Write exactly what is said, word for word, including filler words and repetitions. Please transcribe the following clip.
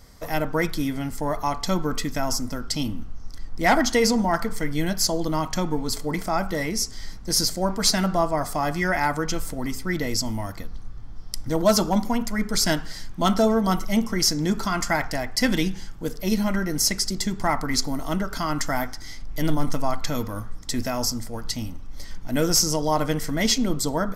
at a break-even for October two thousand thirteen. The average days on market for units sold in October was forty-five days. This is four percent above our five-year average of forty-three days on market. There was a one point three percent month-over-month increase in new contract activity, with eight hundred sixty-two properties going under contract in the month of October two thousand fourteen. I know this is a lot of information to absorb,